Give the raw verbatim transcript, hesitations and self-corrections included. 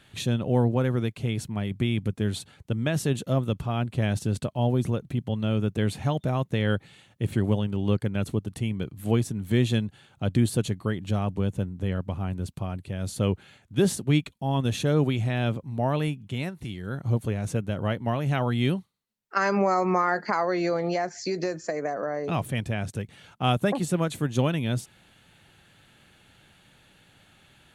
or whatever the case might be. But there's the message of the podcast is to always let people know that there's help out there if you're willing to look, and that's what the team at Voice and Vision uh, do such a great job with, and they are behind this podcast. So this week on the show, we have Marley Ganthier. Hopefully I said that right. Marley, how are you? I'm well, Mark. How are you? And yes, you did say that right. Oh, fantastic. Uh, thank you so much for joining us.